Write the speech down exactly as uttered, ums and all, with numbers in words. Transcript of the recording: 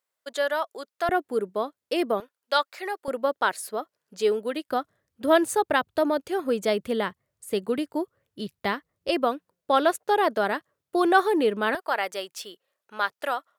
ବୁରୁଜର ଉତ୍ତର-ପୂର୍ବ ଏବଂ ଦକ୍ଷିଣ-ପୂର୍ବ ପାର୍ଶ୍ୱ, ଯେଉଁଗୁଡ଼ିକ ଧ୍ୱଂସପ୍ରାପ୍ତ ମଧ୍ୟ ହୋଇଯାଇଥିଲା, ସେଗୁଡ଼ିକୁ ଇଟା ଏବଂ ପଲସ୍ତରା ଦ୍ୱାରା ପୁନଃନିର୍ମାଣ କରାଯାଇଛି, ମାତ୍ର